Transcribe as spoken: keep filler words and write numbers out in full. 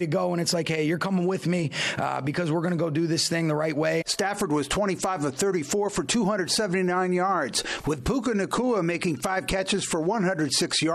to go, and it's like, hey, you're coming with me uh, because we're going to go do this thing the right way. Stafford was twenty-five of thirty-four for two hundred seventy-nine yards, with Puka Nacua making five catches for one hundred six yards.